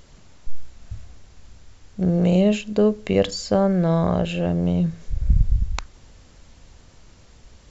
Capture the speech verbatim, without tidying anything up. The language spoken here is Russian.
между персонажами